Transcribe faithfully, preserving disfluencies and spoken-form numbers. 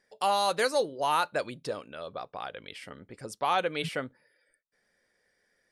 Uh, there's a lot that we don't know about Biodomishram, because Biodomishram